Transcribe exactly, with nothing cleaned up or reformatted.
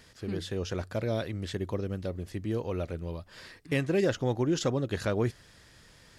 C B S mm. o se las carga inmisericordiamente al principio o las renueva. Entre ellas, como curiosa, bueno, que Huawei